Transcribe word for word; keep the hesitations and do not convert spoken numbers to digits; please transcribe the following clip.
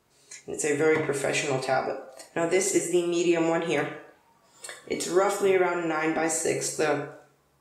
It's a very professional tablet. Now this is the medium one here. It's roughly around nine by six. The